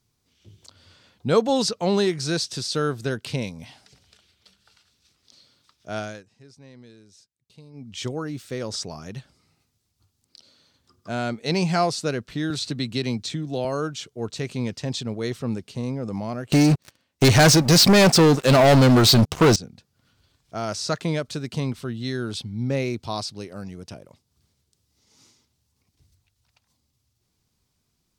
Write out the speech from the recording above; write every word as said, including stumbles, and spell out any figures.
Nobles only exist to serve their king. Uh, his name is King Jory Failslide. Um, any house that appears to be getting too large or taking attention away from the king or the monarchy, he has it dismantled and all members imprisoned. Uh, sucking up to the king for years may possibly earn you a title.